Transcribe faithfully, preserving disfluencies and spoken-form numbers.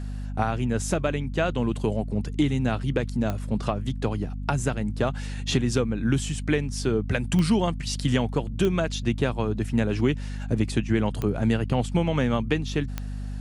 À Aryna Sabalenka, dans l'autre rencontre, Elena Rybakina affrontera Victoria Azarenka. Chez les hommes, le suspense plane toujours hein, puisqu'il y a encore deux matchs d'écart de finale à jouer avec ce duel entre Américains en ce moment même. Hein, Ben Shelton